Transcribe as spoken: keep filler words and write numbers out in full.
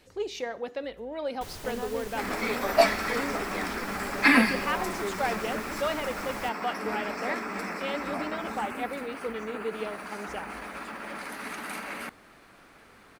please share it with them. It really helps spread the word about the video. If you haven't subscribed yet, go ahead and click that button right up there, and you'll be notified every week when a new video comes out.